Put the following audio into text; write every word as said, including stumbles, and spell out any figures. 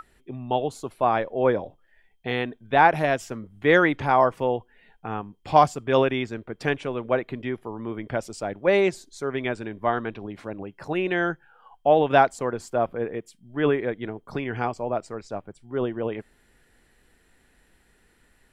emulsify oil. And that has some very powerful um, possibilities and potential in what it can do for removing pesticide waste, serving as an environmentally friendly cleaner, all of that sort of stuff. It, it's really, uh, you know, clean your house, all that sort of stuff. It's really, really